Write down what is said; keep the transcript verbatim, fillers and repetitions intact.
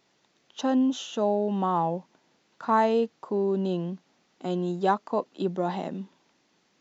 Chen Show Mao Kai Kuning and Yaacob Ibrahim